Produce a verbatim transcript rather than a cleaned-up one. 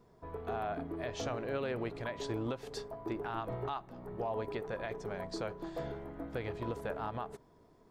Uh, as shown earlier, we can actually lift the arm up while we get that activating. So I think if you lift that arm up